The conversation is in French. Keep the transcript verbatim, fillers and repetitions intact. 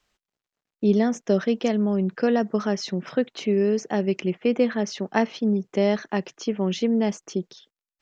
Il instaure également une collaboration fructueuse avec les fédérations affinitaires actives en gymnastique.